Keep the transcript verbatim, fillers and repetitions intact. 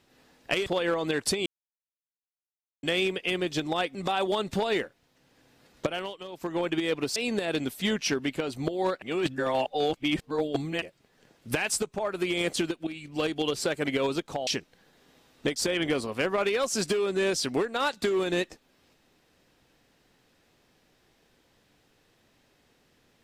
A player on their team. Name, image, and likeness by one player. But I don't know if we're going to be able to see that in the future because more. That's the part of the answer that we labeled a second ago as a caution. Nick Saban goes, well, if everybody else is doing this and we're not doing it.